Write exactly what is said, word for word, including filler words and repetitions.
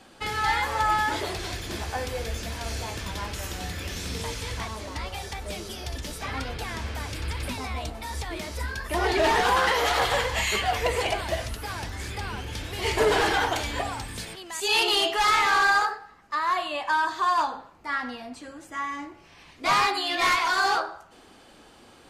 二月的时候在台湾有了四百七八万，所以跟我觉得新年快乐，二月二号大年初三，那你来哦。